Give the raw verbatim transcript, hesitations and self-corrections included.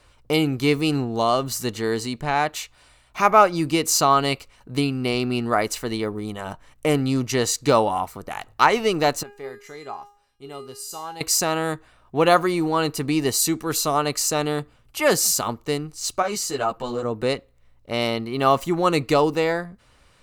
and giving Loves the jersey patch, how about you get Sonic the naming rights for the arena and you just go off with that? I think that's a fair trade-off. You know, the Sonic Center, whatever you want it to be, the Supersonic Center, just something. Spice it up a little bit. And, you know, if you want to go there,